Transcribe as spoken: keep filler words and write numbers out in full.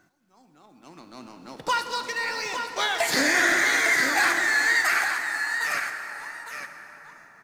No, no, no, no, no, no, no. Buzz-looking alien! Where?